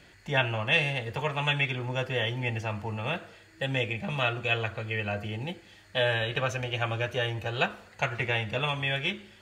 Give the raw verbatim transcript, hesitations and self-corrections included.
තියන්න ඕනේ. එතකොට තමයි මේකේ ලුණු ගතිය අයින් වෙන්නේ සම්පූර්ණයෙන්ම. දැන් මේක නිකන් මාළු කැල්ලක් වගේ වෙලා තියෙන්නේ. ඊට පස්සේ මේකේ හැම ගතිය අයින් කළා, කටු ටික අයින් කළා. මම මේ වගේ